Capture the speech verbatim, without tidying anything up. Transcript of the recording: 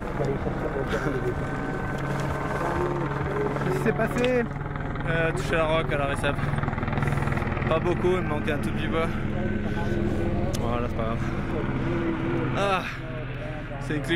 Qu'est-ce qui s'est passé? euh, Touché la roque à la récap. Pas beaucoup, il me manquait un tout petit peu. Voilà, c'est pas grave. Ah, c'est une